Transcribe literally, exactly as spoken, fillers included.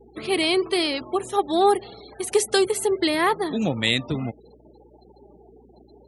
Gerente, por favor, es que estoy desempleada. Un momento, un momento.